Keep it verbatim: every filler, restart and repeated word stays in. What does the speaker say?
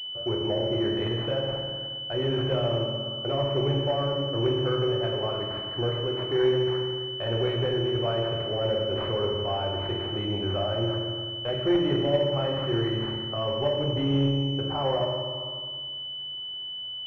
with multi-year data sets. I used um, an offshore wind farm, or wind turbine that had a lot of commercial experience, and a wave energy device that's one of the sort of five or six leading designs. And I created the Evolve time series of what would be the power output